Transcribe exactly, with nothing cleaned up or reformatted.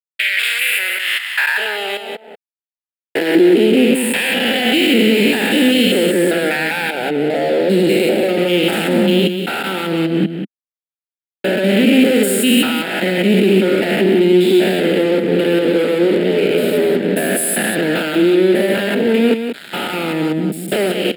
Um,